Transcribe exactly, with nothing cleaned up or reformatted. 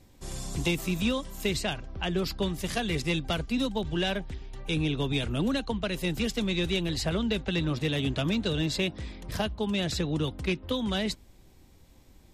decidió cesar a los concejales del Partido Popular en el Gobierno. En una comparecencia este mediodía en el Salón de Plenos del Ayuntamiento de Orense, Jácome aseguró que toma este